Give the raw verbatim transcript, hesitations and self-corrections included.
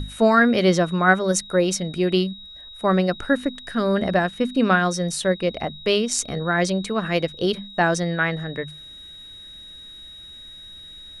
Form, it is of marvelous grace and beauty, forming a perfect cone about fifty miles in circuit at base and rising to a height of eight thousand nine hundred